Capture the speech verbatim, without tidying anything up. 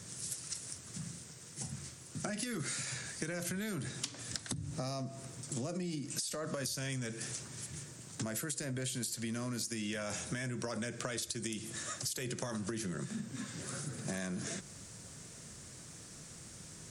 Thank you. Good afternoon. Um, let me start by saying that my first ambition is to be known as the uh, man who brought Ned Price to the State Department briefing room. And